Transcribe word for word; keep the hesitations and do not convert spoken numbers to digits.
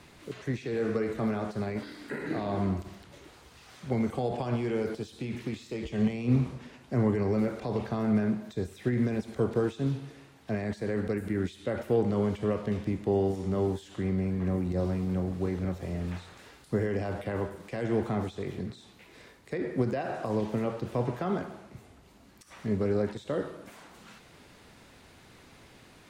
Appreciate everybody coming out tonight. Um, when we call upon you to, to speak, please state your name, and we're going to limit public comment to three minutes per person. And I ask that everybody be respectful, no interrupting people, no screaming, no yelling, no waving of hands. We're here to have casual, casual conversations. Okay, with that, I'll open it up to public comment. Anybody like to start?